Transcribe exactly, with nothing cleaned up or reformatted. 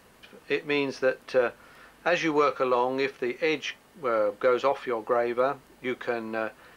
it means that uh, as you work along, if the edge uh, goes off your graver, you can uh,